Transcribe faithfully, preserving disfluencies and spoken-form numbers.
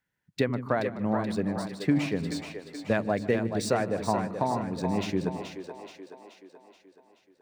democratic norms and institutions that, like, they would decide that Hong Kong was an issue that